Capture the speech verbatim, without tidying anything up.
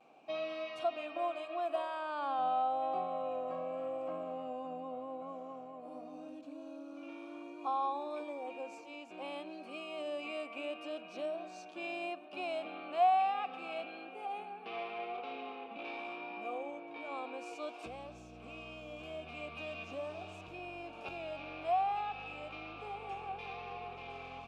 to be rolling without all legacies, and here you get to just keep getting there, getting there. No promise or test, here you get to just keep getting there, getting there.